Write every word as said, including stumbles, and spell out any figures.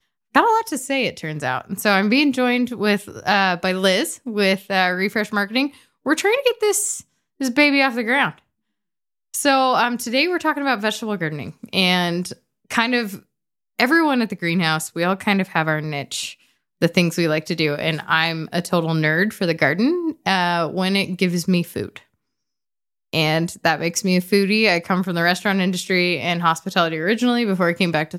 Not a lot to say, it turns out. And so I'm being joined with uh, by Liz with uh, Refresh Marketing. We're trying to get this this baby off the ground. So um, today we're talking about vegetable gardening and kind of everyone at the greenhouse. We all kind of have our niche, the things we like to do. And I'm a total nerd for the garden uh, when it gives me food. And that makes me a foodie. I come from the restaurant industry and hospitality originally before I came back to